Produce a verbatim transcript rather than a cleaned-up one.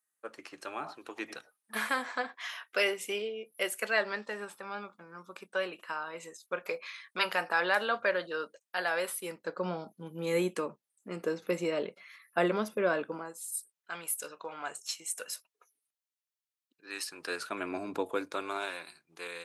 Platiquito más, un poquito. Pues sí, es que realmente esos temas me ponen un poquito delicada a veces, porque me encanta hablarlo, pero yo a la vez siento como un miedito. Entonces, pues sí, dale, hablemos, pero algo más amistoso, como más chistoso. Listo, entonces cambiamos un poco el tono de, de